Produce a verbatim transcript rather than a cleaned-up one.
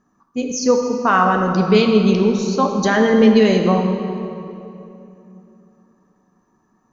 Si occupavano di beni di lusso già nel Medioevo.